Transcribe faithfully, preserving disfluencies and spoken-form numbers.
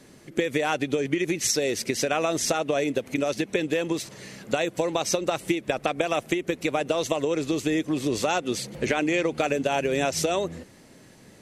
I P V A de dois mil e vinte e seis, que será lançado ainda, porque nós dependemos da informação da F I P, a tabela F I P que vai dar os valores dos veículos usados, janeiro o calendário em ação.